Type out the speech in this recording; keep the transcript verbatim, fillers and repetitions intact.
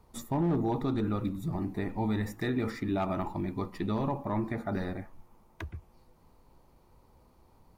Lo sfondo vuoto dell'orizzonte, ove le stelle oscillavano come gocce d'oro pronte a cadere.